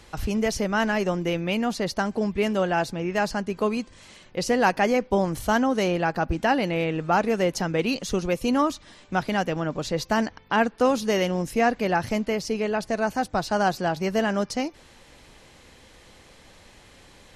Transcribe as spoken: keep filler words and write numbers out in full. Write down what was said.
A fin de semana y donde menos se están cumpliendo las medidas anti-COVID es en la calle Ponzano de la capital, en el barrio de Chamberí. Sus vecinos, imagínate, bueno, pues están hartos de denunciar que la gente sigue en las terrazas pasadas las diez de la noche